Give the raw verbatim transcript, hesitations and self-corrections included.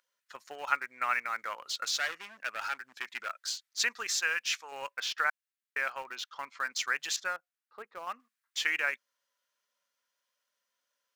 for four hundred ninety-nine dollars, a saving of one hundred fifty bucks. Simply search for Australian Shareholders Conference Register, click on two-day